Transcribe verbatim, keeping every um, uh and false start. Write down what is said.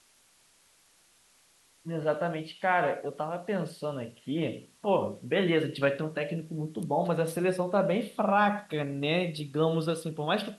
Exatamente, cara, eu tava pensando aqui, pô, beleza, a gente vai ter um técnico muito bom, mas a seleção tá bem fraca, né? Digamos assim, por mais que